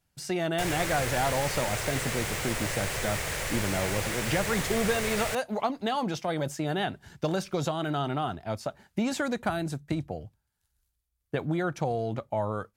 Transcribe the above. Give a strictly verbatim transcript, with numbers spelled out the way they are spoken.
C N N, that guy's out also, ostensibly for creepy sex stuff, even though it wasn't. Jeffrey Toobin, he's, I'm, now I'm just talking about C N N. The list goes on and on and on outside. These are the kinds of people that we are told are